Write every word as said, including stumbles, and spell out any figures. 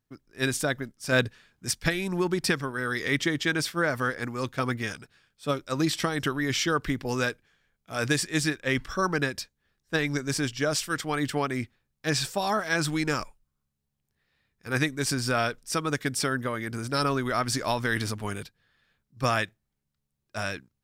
in a segment said, "This pain will be temporary. H H N is forever and will come again." So at least trying to reassure people that uh, this isn't a permanent thing, that this is just for twenty twenty as far as we know. And I think this is uh, some of the concern going into this. Not only we're obviously all very disappointed, but uh,